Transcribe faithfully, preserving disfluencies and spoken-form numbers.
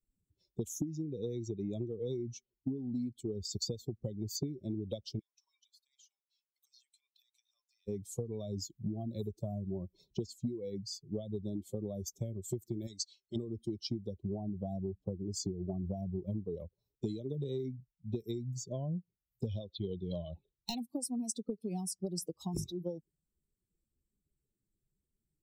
that freezing the eggs at a younger age will lead to a successful pregnancy and reduction in twin gestation, because you can take a healthy egg, fertilize one at a time or just few eggs rather than fertilize ten or fifteen eggs in order to achieve that one viable pregnancy or one viable embryo. The younger the, egg, the eggs are, the healthier they are. And of course, one has to quickly ask, what is the cost involved?